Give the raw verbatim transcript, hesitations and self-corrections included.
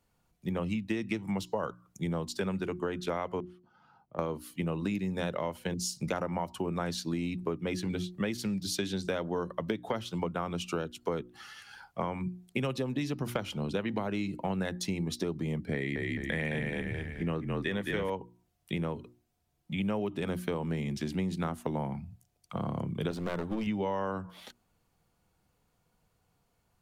you know, he did give them a spark. You know, Stidham did a great job of, of you know, leading that offense and got him off to a nice lead, but made some made some decisions that were a bit questionable down the stretch. But, um, you know, Jim, these are professionals. Everybody on that team is still being paid. And, you know, you know the N F L, you know, you know what the N F L means. It means not for long. Um, it doesn't matter who you are.